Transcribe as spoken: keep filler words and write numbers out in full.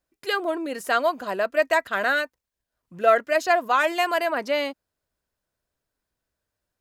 इतल्यो म्हूण मिरसांगो घालप रे त्या खाणांत? ब्लड प्रॅशर वाडलें मरे म्हाजें!